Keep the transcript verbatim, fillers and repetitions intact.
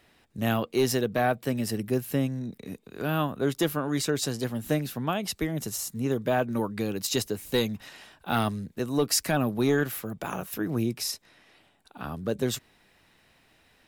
Now, is it a bad thing? Is it a good thing? Well, there's different research says different things. From my experience, it's neither bad nor good. It's just a thing. Um, it looks kind of weird for about three weeks, um, but there's